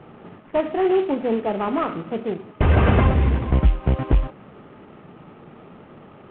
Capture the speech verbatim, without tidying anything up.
શસ્ત્રનું પૂજન કરવામાં આવ્યું હતું।